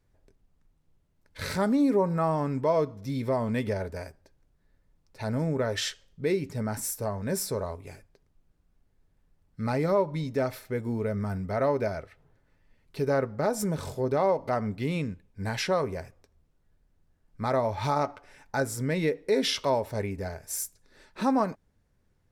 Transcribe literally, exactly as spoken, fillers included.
خمیر و نان با دیوانه گردد، تنورش بیت مستانه سراید. میا بی دف به گور من برادر، که در بزم خدا غمگین نشاید. مرا حق از می عشق آفریده است، همان